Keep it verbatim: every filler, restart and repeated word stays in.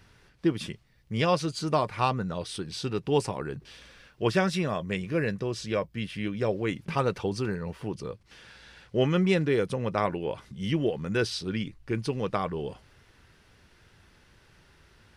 对不起，你要是知道他们啊损失了多少人，我相信啊，每个人都是要必须要为他的投资人负责。我们面对啊中国大陆啊，以我们的实力跟中国大陆啊